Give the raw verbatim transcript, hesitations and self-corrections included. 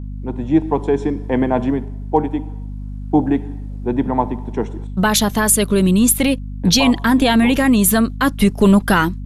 në të gjithë procesin e menaxhimit politik, publik dhe diplomatik të çështjes. Basha tha se kryeministri gjen anti-amerikanizëm aty ku nuk ka.